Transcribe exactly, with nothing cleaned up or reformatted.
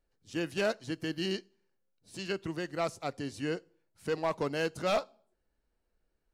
Je viens, je te dis, si j'ai trouvé grâce à tes yeux, fais-moi connaître